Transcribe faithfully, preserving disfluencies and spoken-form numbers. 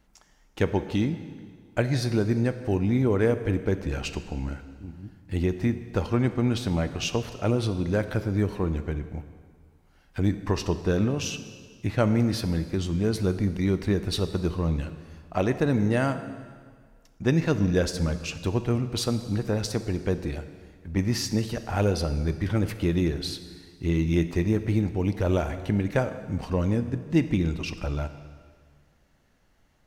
Και από εκεί άρχισε δηλαδή μια πολύ ωραία περιπέτεια, ας το πούμε. Mm-hmm. Ε, γιατί τα χρόνια που ήμουν στη Microsoft άλλαζα δουλειά κάθε δύο χρόνια περίπου. Δηλαδή προς το τέλος είχα μείνει σε μερικές δουλειές, δηλαδή δύο, τρία, τέσσερα, πέντε χρόνια. Αλλά ήταν μια... Δεν είχα δουλειά στη Microsoft. Εγώ το έβλεπα σαν μια τεράστια περιπέτεια. Επειδή συνέχεια άλλαζαν, δεν υπήρχαν ευκαιρίες. Η εταιρεία πήγαινε πολύ καλά και μερικά χρόνια δεν πήγαινε τόσο καλά.